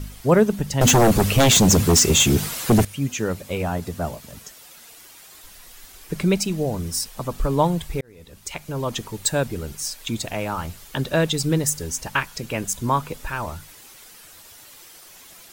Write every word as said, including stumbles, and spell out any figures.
What are the potential implications of this issue for the future of A I development? The committee warns of a prolonged period of technological turbulence due to A I and urges ministers to act against market power.